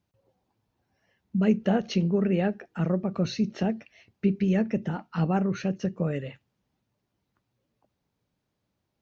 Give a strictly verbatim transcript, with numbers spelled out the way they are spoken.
Baita txingurriak, arropako zitzak, pipiak eta abar uxatzeko ere.